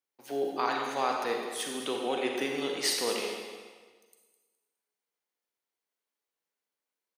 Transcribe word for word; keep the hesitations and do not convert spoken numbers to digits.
вуалювати цю доволі дивну історію.